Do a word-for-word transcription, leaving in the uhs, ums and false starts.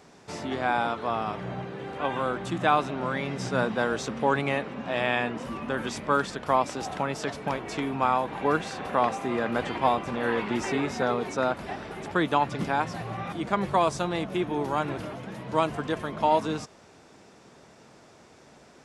You have uh, over two thousand Marines uh, that are supporting it, and they're dispersed across this twenty-six point two mile course across the uh, metropolitan area of D C, so it's, uh, it's a pretty daunting task. You come across so many people who run, with, run for different causes.